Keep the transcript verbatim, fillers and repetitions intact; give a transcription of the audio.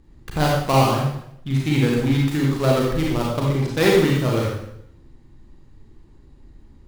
pass by, you see that we two clever people have something to say to each other.